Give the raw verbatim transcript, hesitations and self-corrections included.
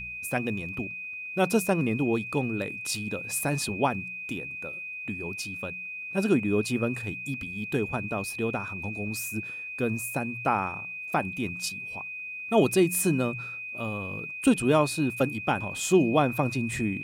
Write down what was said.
三个年度，那这三个年度我一共累积了三十万点的旅游积分。那这个旅游积分可以一比一兑换到十六大航空公司跟三大饭店计划。那我这一次呢，呃，最主要是分一半，十五万放进去